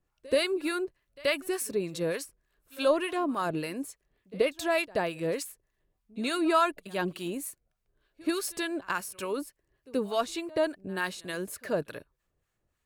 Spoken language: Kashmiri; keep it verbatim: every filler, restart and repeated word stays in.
تٔمۍ گِیُونٛد Texas rangers, Florida مارلنز، Detroit tigers, New York ینکیز، Houston ایسٹروز تہٕ واشنگٹن نیشنلز خٲطرٕ۔